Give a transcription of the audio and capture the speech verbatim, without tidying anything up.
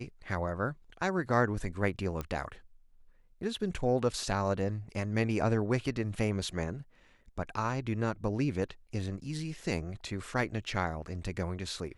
however, I regard with a great deal of doubt. It has been told of Saladin and many other wicked and famous men, but I do not believe it is an easy thing to frighten a child into going to sleep.